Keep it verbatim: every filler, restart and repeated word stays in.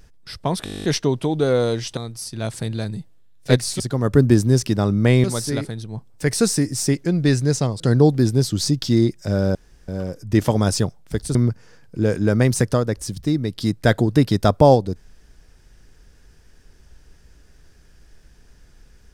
Je pense que je suis autour de justement d'ici la fin de l'année. Fait que c'est comme un peu une business qui est dans le même... Moi, d'ici la fin du mois. Fait que ça, c'est, c'est une business. En... C'est un autre business aussi qui est euh, euh, des formations. Fait que c'est le, le même secteur d'activité, mais qui est à côté, qui est à part de...